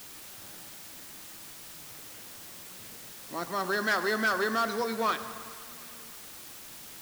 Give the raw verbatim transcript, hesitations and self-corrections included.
Come on, come on, rear mount, rear mount, rear mount is what we want.